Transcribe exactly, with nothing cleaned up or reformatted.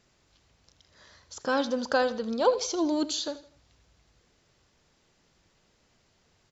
с каждым с каждым днем все лучше